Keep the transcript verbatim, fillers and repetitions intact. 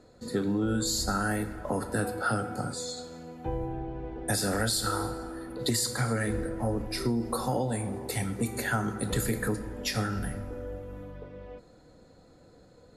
to lose sight of that purpose. As a result, discovering our true calling can become a difficult journey.